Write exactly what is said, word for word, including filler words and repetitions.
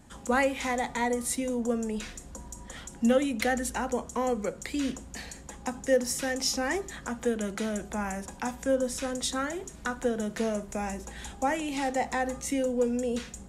Why you had an attitude with me? Know you got this album on repeat. I feel the sunshine, I feel the good vibes. I feel the sunshine, I feel the good vibes. Why you had that attitude with me?